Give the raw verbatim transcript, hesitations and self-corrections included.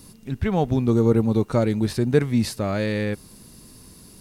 Il primo punto che vorremmo toccare in questa intervista è